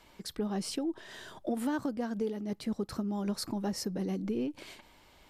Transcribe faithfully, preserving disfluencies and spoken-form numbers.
exploration. On va regarder la nature autrement lorsqu'on va se balader.